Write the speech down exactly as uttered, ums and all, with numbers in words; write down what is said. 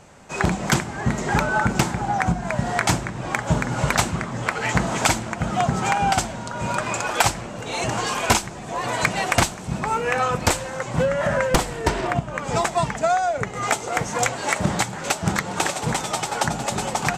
Number two!